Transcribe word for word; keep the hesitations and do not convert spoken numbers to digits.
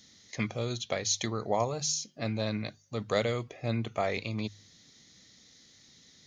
composed by Stuart Wallace, and then libretto penned by Amy.